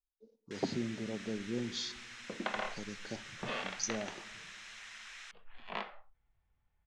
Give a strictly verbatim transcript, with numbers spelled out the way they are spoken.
yahinduraga benshi bakareka ibyaha